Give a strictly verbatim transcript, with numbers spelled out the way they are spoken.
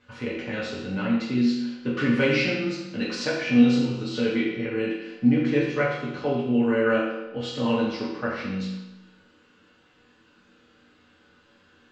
mafia chaos of the nineties, the privations and exceptionalism of the Soviet period, nuclear threat of the Cold War era, or Stalin's repressions.